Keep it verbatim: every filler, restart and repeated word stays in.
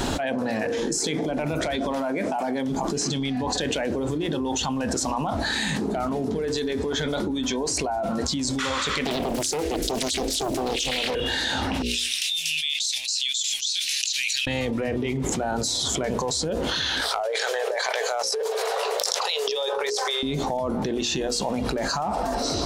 মানে stake প্ল্যাটারটা try করার আগে তার আগে আমি ভাবতেছি যে মিট বক্সটাই ট্রাই করে ফেলি, এটা লোক সামলাইতেছে না আমার, কারণ উপরে যে ডেকোরেশনটা খুবই জোস, মানে চিজগুলো হচ্ছে কেটে কেটে দিচ্ছে, এখানে ব্র্যান্ডিং ফ্ল্যান্স ফ্ল্যাঙ্কসে, আর এখানে লেখা লেখা আছে এনজয় ক্রিসপি হট ডেলিশিয়াস, অনেক লেখা।